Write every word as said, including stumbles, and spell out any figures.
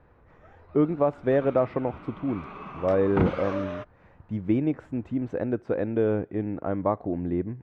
irgendwas wäre da schon noch zu tun, weil ähm, die wenigsten Teams Ende zu Ende in einem Vakuum leben